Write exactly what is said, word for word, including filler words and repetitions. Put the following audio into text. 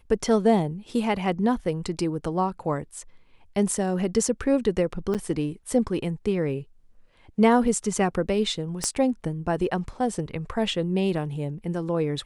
But till then he had had nothing to do with the law courts, and so had disapproved of their publicity simply in theory. Now his disapprobation was strengthened by the unpleasant impression made on him in the lawyer's